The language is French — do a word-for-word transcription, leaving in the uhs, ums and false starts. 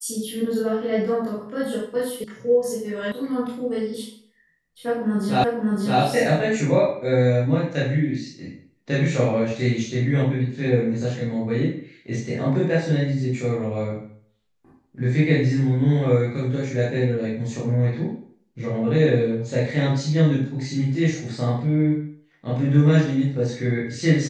Si tu veux nous embarquer là-dedans en tant que pote, genre pote, tu fais trop, c'est fait vraiment dans le trou, vas-y. Je sais pas comment dire, Bah, pas comment dire. bah après, après, tu vois, euh, moi, t'as vu, c'est- t'as vu, genre, euh, je t'ai, je t'ai lu un peu vite fait euh, le message qu'elle m'a envoyé, et c'était un peu personnalisé, tu vois, genre, euh, le fait qu'elle dise mon nom euh, comme toi tu l'appelles euh, avec mon surnom et tout, genre, en vrai, euh, ça crée un petit lien de proximité, je trouve ça un peu, un peu dommage, limite, parce que si elle